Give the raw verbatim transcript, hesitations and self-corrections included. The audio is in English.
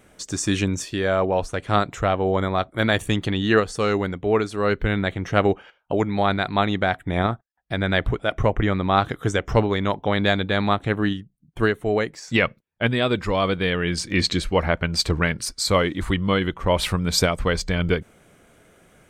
decisions here whilst they can't travel, and then like then they think in a year or so when the borders are open and they can travel, I wouldn't mind that money back now, and then they put that property on the market because they're probably not going down to Denmark every three or four weeks. Yep. And the other driver there is is just what happens to rents. So if we move across from the southwest down to